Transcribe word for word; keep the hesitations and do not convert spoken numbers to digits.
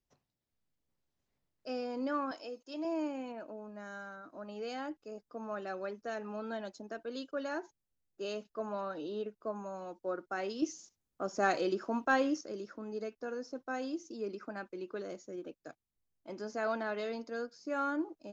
Eh, no, eh, tiene una, una idea que es como la vuelta al mundo en ochenta películas, que es como ir como por país, o sea, elijo un país, elijo un director de ese país y elijo una película de ese director. Entonces hago una breve introducción,